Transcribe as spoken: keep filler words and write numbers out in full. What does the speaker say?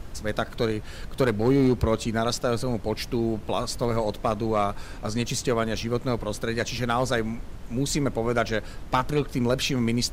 sveta, ktoré, ktoré bojujú proti narastajúcemu počtu plastového odpadu a, a znečisťovania životného prostredia. Čiže naozaj musíme povedať, že patril k tým lepším ministrom